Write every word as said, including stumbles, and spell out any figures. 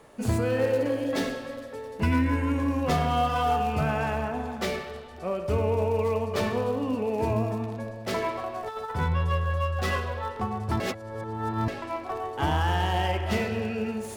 Say you are my adorable one. I can